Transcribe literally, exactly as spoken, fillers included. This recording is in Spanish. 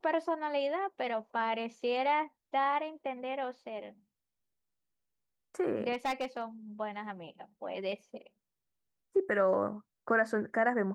personalidad, pero pareciera dar a entender o ser de Sí, esas que son buenas amigas, puede ser. sí, pero corazón, caras vemos